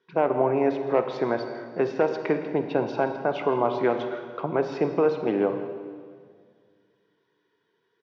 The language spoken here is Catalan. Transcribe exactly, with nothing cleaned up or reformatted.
D'harmonies pròximes és descrit mitjançant transformacions, com més simples millor.